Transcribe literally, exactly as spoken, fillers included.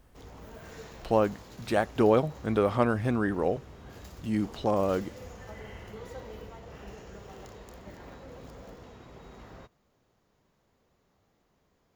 Plug Jack Doyle into the Hunter Henry role. You plug